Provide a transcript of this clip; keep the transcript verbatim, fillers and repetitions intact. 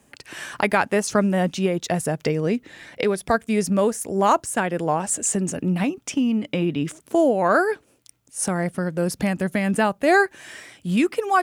I got this from the G H S F Daily. It was Parkview's most lopsided loss since nineteen eighty-four. Sorry for those Panther fans out there. You can watch